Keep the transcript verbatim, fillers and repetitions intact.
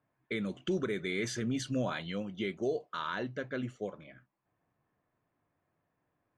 En octubre de ese mismo año llegó a Alta California.